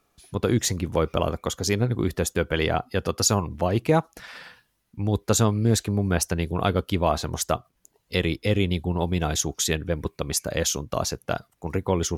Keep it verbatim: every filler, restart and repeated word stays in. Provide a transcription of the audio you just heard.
mutta yksinkin voi pelata, koska siinä on niin kuin yhteistyöpeli, ja, ja totta, se on vaikea, mutta se on myöskin mun mielestä niin kuin aika kivaa semmoista eri, eri niin kuin ominaisuuksien vemputtamista ees sun taas, että kun rikollisuus